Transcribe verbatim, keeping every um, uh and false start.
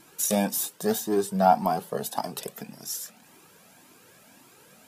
since this is not my first time taking this.